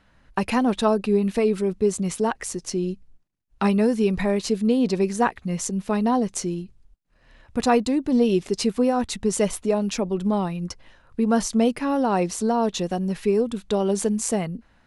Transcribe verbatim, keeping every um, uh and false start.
I cannot argue in favor of business laxity. I know the imperative need of exactness and finality. But I do believe that if we are to possess the untroubled mind, we must make our lives larger than the field of dollars and cents.